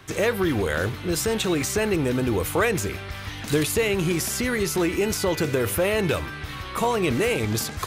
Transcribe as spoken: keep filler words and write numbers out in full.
everywhere, essentially sending them into a frenzy. They're saying he seriously insulted their fandom, calling him names,